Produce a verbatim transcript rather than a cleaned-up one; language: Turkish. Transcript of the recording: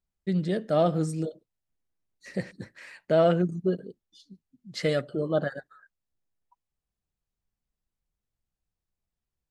Bence daha hızlı daha hızlı şey yapıyorlar.